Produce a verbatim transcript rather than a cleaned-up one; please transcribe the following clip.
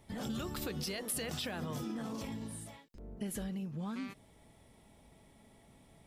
Look for Jet Set Travel. There's only one